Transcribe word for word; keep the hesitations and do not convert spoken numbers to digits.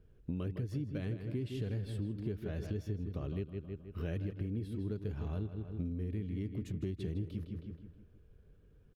مرکزی بینک کے شرح سود کے فیصلے سے متعلق غیر یقینی صورتحال میرے لیے کچھ بے چینی کی